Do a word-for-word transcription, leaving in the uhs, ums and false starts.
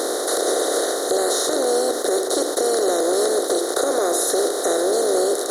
La chenille peut quitter la mine et commencer à miner